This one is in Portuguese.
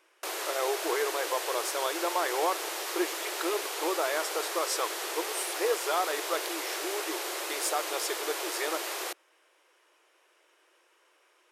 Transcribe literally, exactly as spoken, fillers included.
é, ocorrer uma evaporação ainda maior, prejudicando toda esta situação. Vamos rezar aí para que em julho, quem sabe na segunda quinzena,